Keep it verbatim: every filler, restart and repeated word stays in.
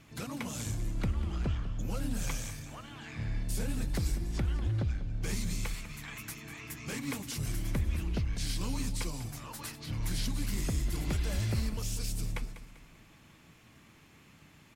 Gun on my head, one and a half, set in the clip, baby, baby don't trip, just lower your tone, cause you can get hit, don't let that in my system.